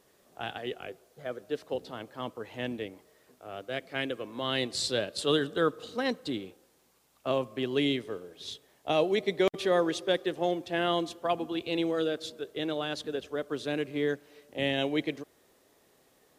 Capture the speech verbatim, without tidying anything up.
I, I have a difficult time comprehending uh, that kind of a mindset. So there, there are plenty of believers. Uh, we could go to our respective hometowns, probably anywhere that's in Alaska that's represented here, and we could